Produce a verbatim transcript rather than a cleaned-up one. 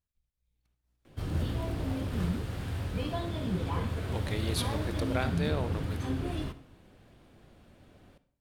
Ok, ¿es un objeto grande o un objeto?